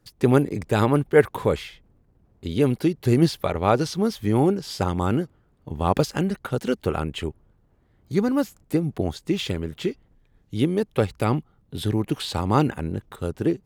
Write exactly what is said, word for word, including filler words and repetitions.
تمن اقدامن پیٹھ خوش یم تہۍ دوٚیمس پروازس منٛز میون سامانہٕ واپس اننہٕ خٲطرٕ تلان چھِوٕ، یمن منٛز تم پونسہٕ تہ شٲمل چھ یم مےٚ تۄہہ تام ضرورتک سامان اننہٕ خٲطرٕ